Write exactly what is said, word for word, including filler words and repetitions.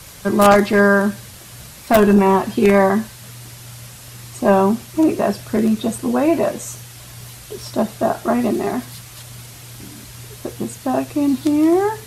larger photo mat here. So I think that's pretty just the way it is. Just stuff that right in there. Put this back in here.